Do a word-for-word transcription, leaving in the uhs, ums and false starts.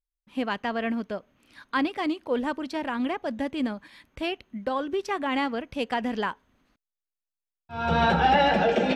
हे वातावरण होतं. अनेकांनी कोल्हापूरच्या रांगड्या पद्धतीनं थेट डॉल्बीच्या गाण्यावर ठेका धरला.